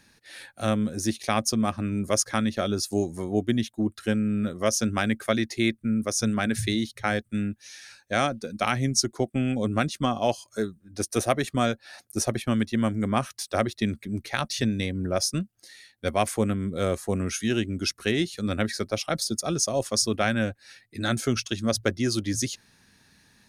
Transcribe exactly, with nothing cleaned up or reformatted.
ähm, sich klarzumachen, was kann ich alles, wo, wo wo bin ich gut drin, was sind meine Qualitäten, was sind meine Fähigkeiten, ja, d- dahin zu gucken und manchmal auch, äh, das, das habe ich mal, das habe ich mal mit jemandem gemacht, da habe ich den ein Kärtchen nehmen lassen. Der war vor einem, äh, vor einem schwierigen Gespräch und dann habe ich gesagt, da schreibst du jetzt alles auf, was so deine, in Anführungsstrichen, was bei dir so die Sicht